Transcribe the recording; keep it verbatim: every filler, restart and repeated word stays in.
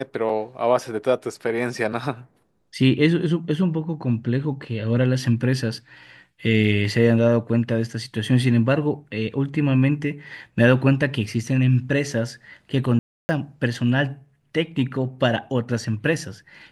pero a base de toda tu experiencia, ¿no? Sí, es, es, un es un poco complejo que ahora las empresas eh, se hayan dado cuenta de esta situación. Sin embargo, eh, últimamente me he dado cuenta que existen empresas que contratan personal técnico para otras empresas.